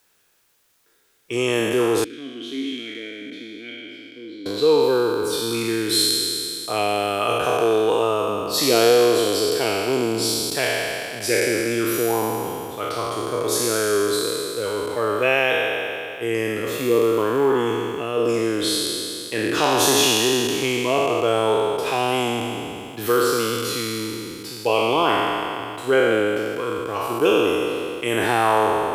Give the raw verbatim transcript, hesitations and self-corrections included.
And there was a conversation I got into right as it was over with some leaders, uh, a couple um, C I Os. It was a kind of women's tech executive leader forum. So I talked to a couple C I Os that, that were part of that, and a few other minority uh, leaders. And the conversation really came up about tying diversity to, to the bottom line, to revenue and profitability, and how